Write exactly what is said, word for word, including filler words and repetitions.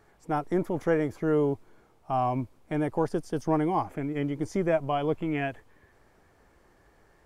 It's not infiltrating through, um, and of course it's, it's running off. And, and you can see that by looking at